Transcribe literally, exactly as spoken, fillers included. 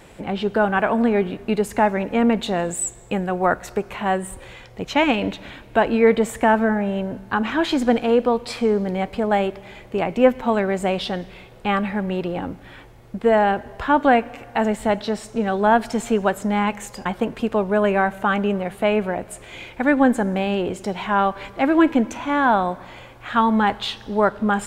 As you go, not only are you discovering images in the works because they change, but you're discovering um, how she's been able to manipulate the idea of polarization and her medium. The public, as I said, just you know loves to see what's next. I think people really are finding their favorites. Everyone's amazed at how everyone can tell how much work must